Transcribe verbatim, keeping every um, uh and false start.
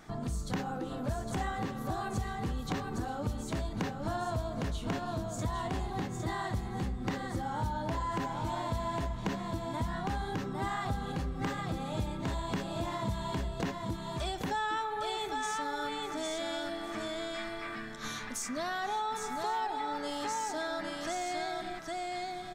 It's not only something.